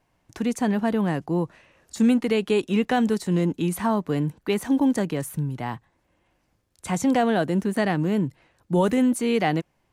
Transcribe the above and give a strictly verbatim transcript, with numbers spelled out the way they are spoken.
토리천을 활용하고 주민들에게 일감도 주는 이 사업은 꽤 성공적이었습니다. 자신감을 얻은 두 사람은 뭐든지라는